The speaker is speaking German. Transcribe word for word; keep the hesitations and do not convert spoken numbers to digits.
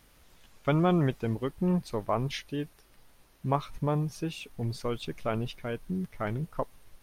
Wenn man mit dem Rücken zur Wand steht, macht man sich um solche Kleinigkeiten keinen Kopf.